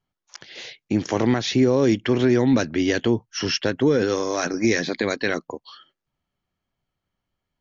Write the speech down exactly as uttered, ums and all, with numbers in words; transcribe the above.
Informazio iturri on bat bilatu, sustatu edo argia esate baterako.